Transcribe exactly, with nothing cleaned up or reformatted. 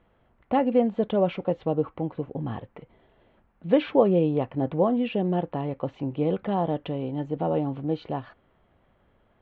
Tak więc zaczęła szukać słabych punktów u Marty. Wyszło jej jak na dłoni, że Marta jako singielka, a raczej nazywała ją w myślach